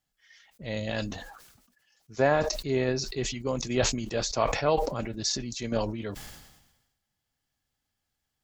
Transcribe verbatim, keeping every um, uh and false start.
And that is if you go into the F M E Desktop Help under the City Gmail Reader